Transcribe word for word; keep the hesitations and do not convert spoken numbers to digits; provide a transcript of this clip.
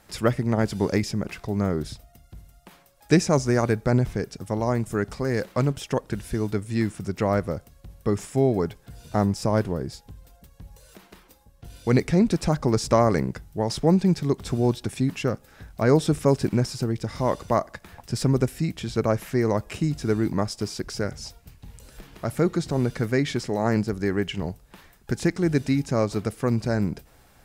its recognisable asymmetrical nose. This has the added benefit of allowing for a clear, unobstructed field of view for the driver, both forward and sideways. When it came to tackle the styling, whilst wanting to look towards the future, I also felt it necessary to hark back to some of the features that I feel are key to the Routemasters' success. I focused on the curvaceous lines of the original, particularly the details of the front end,